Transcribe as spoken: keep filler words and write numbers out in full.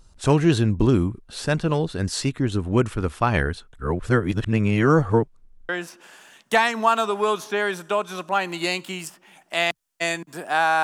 Soldiers in blue, sentinels and seekers of wood for the fires. Game one of the World Series, the Dodgers are playing the Yankees, and, and uh,